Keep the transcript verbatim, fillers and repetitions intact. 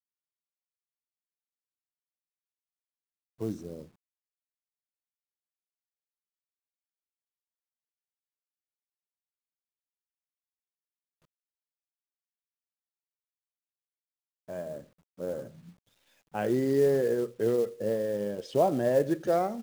Pois é. É, é. Aí eu, eu é, sou a médica,